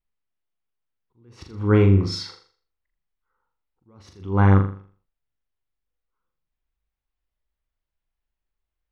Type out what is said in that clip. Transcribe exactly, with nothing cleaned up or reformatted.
List of rings, rusted lamp,